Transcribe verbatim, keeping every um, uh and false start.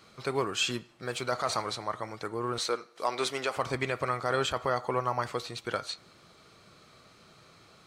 multe goluri și meciul de acasă am vrut să marcăm multe goluri, însă am dus mingea foarte bine până în careu și apoi acolo n-am mai fost inspirați.